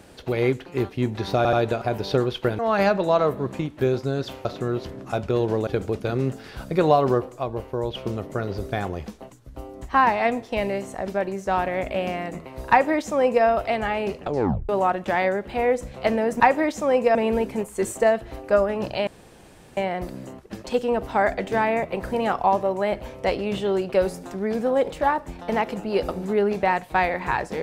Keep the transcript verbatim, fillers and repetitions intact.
It's waived if you decide to have the service brand. You know, I have a lot of repeat business customers. I build a relationship with them. I get a lot of re uh, referrals from their friends and family. Hi, I'm Candace. I'm Buddy's daughter, and I personally go and I do a lot of dryer repairs, and those I personally go mainly consist of going and, and taking apart a dryer and cleaning out all the lint that usually goes through the lint trap, and that could be a really bad fire hazard.